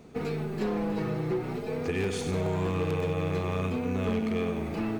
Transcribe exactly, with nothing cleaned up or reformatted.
Треснула, однако,